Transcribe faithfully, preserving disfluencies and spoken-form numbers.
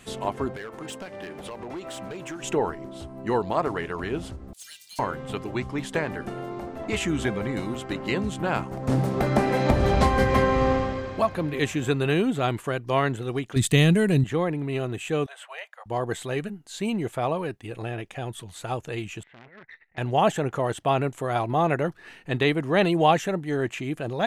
offer their perspectives on the week's major stories. Your moderator is Barnes of the Weekly Standard. Issues in the News begins now. Welcome to Issues in the News. I'm Fred Barnes of the Weekly Standard, and joining me on the show this week are Barbara Slavin, Senior Fellow at the Atlantic Council South Asia Center and Washington correspondent for Al Monitor, and David Rennie, Washington Bureau Chief and